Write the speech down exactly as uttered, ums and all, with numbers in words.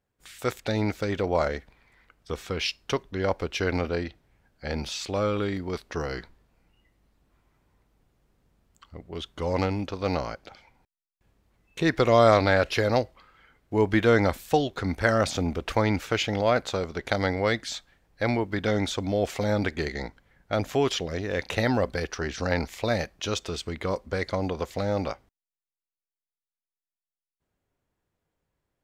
Fifteen feet away, the fish took the opportunity and slowly withdrew. It was gone into the night. Keep an eye on our channel. We'll be doing a full comparison between fishing lights over the coming weeks, and we'll be doing some more flounder gigging. Unfortunately, our camera batteries ran flat just as we got back onto the flounder.